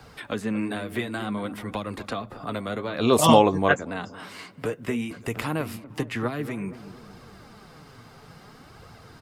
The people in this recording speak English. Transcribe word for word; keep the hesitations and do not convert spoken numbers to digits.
I was in uh, Vietnam. I went from bottom to top on a motorbike, a little smaller oh, than what I got now. But the, the kind of, the driving